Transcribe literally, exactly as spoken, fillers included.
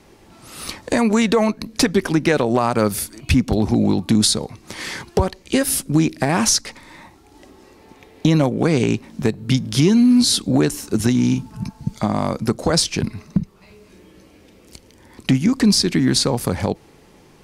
And we don't typically get a lot of people who will do so. But if we ask in a way that begins with the, uh, the question, do you consider yourself a helper?